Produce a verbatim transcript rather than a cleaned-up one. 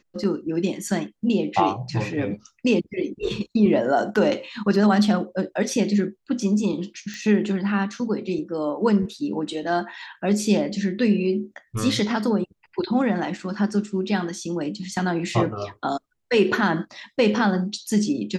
就有点算劣质，啊就是，OK，劣质艺艺人了。对，我觉得完全，呃，而且就是不仅仅是就是他出轨这一个问题，我觉得，而且就是对于即使嗯，他作为一个普通人来说，他做出这样的行为，就是相当于是好的，呃背叛背叛了自己